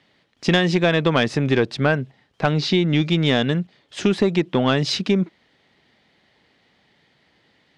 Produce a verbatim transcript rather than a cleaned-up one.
지난 시간에도 말씀드렸지만 당시 뉴기니아는 수세기 동안 식인